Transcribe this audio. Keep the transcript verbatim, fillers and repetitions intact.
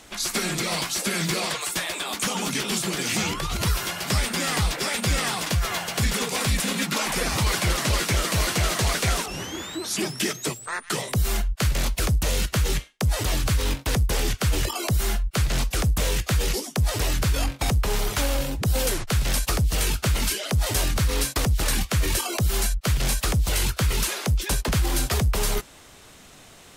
Stand up, stand up, stand up. Come on, get loose with the heat. Right now, right now. Leave the body till you black out, black out, black out, black out, black out. So get the fuck up.